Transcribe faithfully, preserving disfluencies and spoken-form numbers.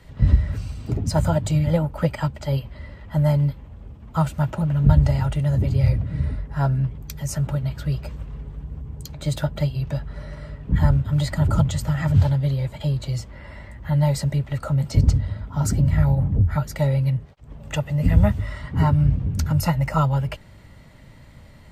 So I thought I'd do a little quick update, and then after my appointment on Monday I'll do another video um, at some point next week just to update you. But um, I'm just kind of conscious that I haven't done a video for ages. I know some people have commented asking how, how it's going and dropping the camera. Um, I'm sat in the car while the